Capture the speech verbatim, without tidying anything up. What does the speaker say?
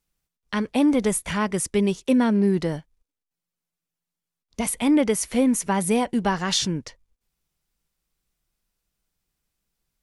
Am Ende des Tages bin ich immer müde. Das Ende des Films war sehr überraschend.